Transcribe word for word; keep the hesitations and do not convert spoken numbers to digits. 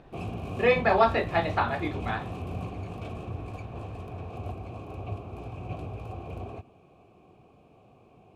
เร่งแปลว่าเสร็จภายในสามนาทีถูกไหม